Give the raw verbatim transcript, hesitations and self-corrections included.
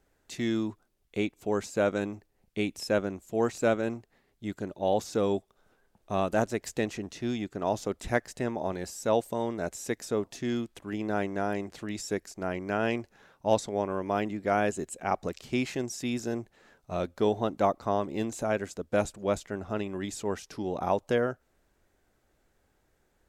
two eight four seven eight seven four seven. You can also, uh, that's extension two. You can also text him on his cell phone. That's six oh two, three nine nine, three six nine nine. Also want to remind you guys, it's application season. Uh, go hunt dot com Insider's the best Western hunting resource tool out there.